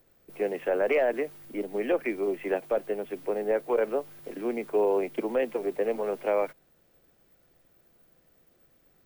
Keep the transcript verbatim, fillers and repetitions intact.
cuestiones salariales, y es muy lógico que si las partes no se ponen de acuerdo, el único instrumento que tenemos los trabajadores